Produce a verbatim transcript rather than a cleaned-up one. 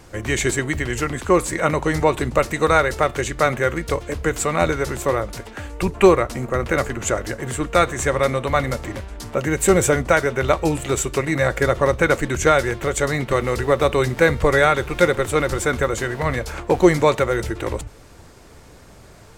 I dieci eseguiti nei giorni scorsi hanno coinvolto in particolare partecipanti al rito e personale del ristorante, tuttora in quarantena fiduciaria. I risultati si avranno domani mattina. La direzione sanitaria della O S L sottolinea che la quarantena fiduciaria e il tracciamento hanno riguardato in tempo reale tutte le persone presenti alla cerimonia o coinvolte a vario titolo.